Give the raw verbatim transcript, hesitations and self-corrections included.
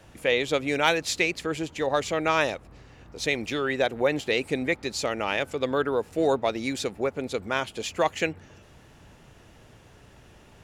Phase of United States versus Johar Tsarnaev. The same jury that Wednesday convicted Tsarnaev for the murder of four by the use of weapons of mass destruction